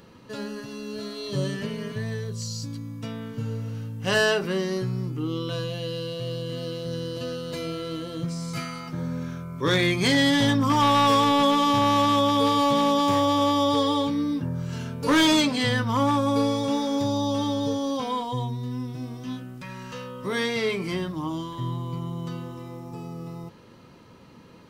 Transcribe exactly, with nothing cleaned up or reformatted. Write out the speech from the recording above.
heaven blessed. Bring him home, bring him home, bring him home.